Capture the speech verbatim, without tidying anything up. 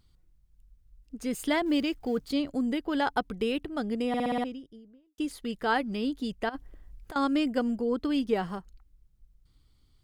जिसलै मेरे कोचें उं'दे कोला अपडेट मंगने आह्‌ली मेरी ईमेल गी स्वीकार नेईं कीता तां में गमगोत होई गेआ हा।